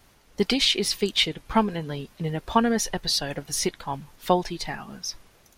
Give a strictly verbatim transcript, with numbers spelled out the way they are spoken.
The dish is featured prominently in an eponymous episode of the sitcom "Fawlty Towers".